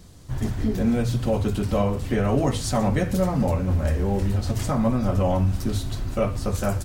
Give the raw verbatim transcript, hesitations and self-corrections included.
Den är resultatet av flera års samarbete mellan Malin och mig, och vi har satt samman den här dagen just för att, så att säga,